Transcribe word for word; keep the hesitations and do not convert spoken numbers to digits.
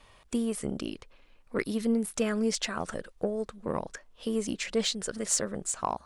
These, indeed, were even in Stanley's childhood old-world, hazy traditions of the servants' hall,